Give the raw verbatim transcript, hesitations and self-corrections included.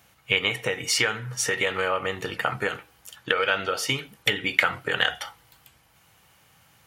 En esta edición sería nuevamente el campeón, logrando así el bicampeonato.